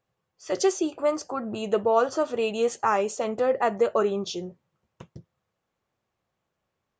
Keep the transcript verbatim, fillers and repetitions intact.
Such a sequence could be the balls of radius I centered at the origin.